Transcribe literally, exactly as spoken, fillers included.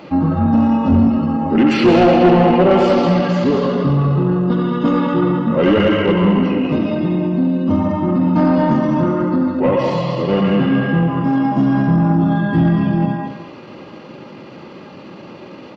Пришел он проститься, а я не подумал. Посторонись.